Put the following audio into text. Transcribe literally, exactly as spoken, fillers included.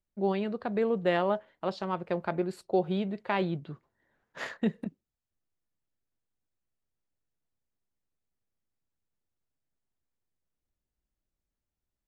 vergonha do cabelo dela. Ela chamava que é um cabelo escorrido e caído.